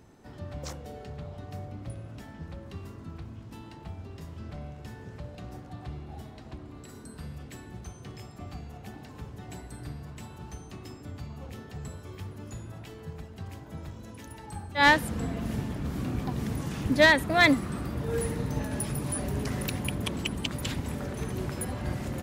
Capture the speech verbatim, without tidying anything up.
Just, just come on.